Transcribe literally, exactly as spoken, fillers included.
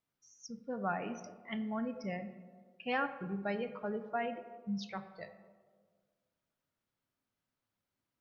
supervised and monitored carefully by a qualified instructor.